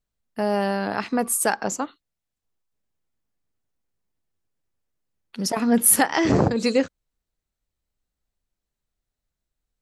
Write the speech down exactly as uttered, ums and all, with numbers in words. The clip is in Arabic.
آه، احمد السقا صح؟ مش احمد السقا قولي لي.